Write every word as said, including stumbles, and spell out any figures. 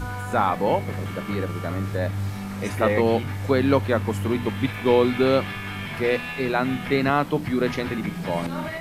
Szabo, per farvi capire, praticamente è stato quello che ha costruito BitGold, che è l'antenato più recente di Bitcoin.